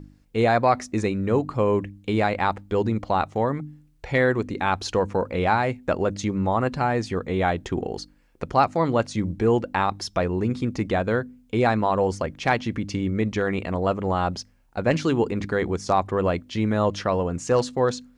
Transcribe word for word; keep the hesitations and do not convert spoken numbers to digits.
AIBox is a no-code A I app building platform paired with the App Store for A I that lets you monetize your A I tools. The platform lets you build apps by linking together A I models like ChatGPT, Midjourney, and Eleven Labs. Eventually will integrate with software like Gmail, Trello, and Salesforce,